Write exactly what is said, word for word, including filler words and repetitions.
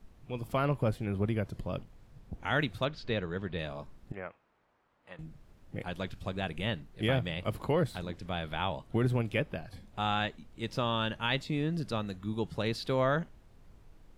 Well, the final question is, what do you got to plug? I already plugged Stay Out of Riverdale. Yeah. And yeah. I'd like to plug that again, if yeah, I may. Of course. I'd like to buy a vowel. Where does one get that? Uh, it's on iTunes. It's on the Google Play Store.